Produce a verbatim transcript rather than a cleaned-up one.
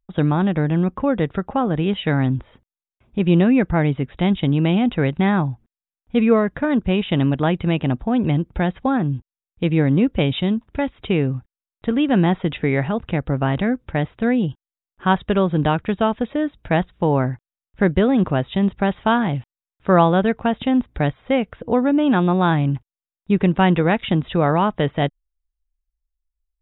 Calls are monitored and recorded for quality assurance. If you know your party's extension, you may enter it now. If you are a current patient and would like to make an appointment, press one. If you're a new patient, press two. To leave a message for your healthcare provider, press three. Hospitals and doctor's offices, press four. For billing questions, press five. For all other questions, press six or remain on the line. You can find directions to our office at